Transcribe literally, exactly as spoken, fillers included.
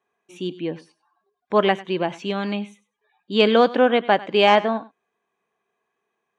principios, por las privaciones, y el otro repatriado